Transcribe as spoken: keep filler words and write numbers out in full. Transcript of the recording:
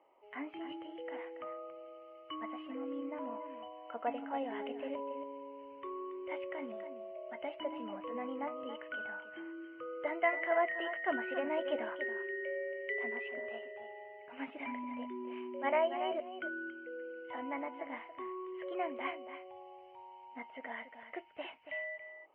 安心していいから。私もみんなもここで声を上げてる。確かに私たちも大人になっていくけど、だんだん変わっていくかもしれないけど、楽しくて面白くて笑い合える、そんな夏が好きなんだ。夏が暑くって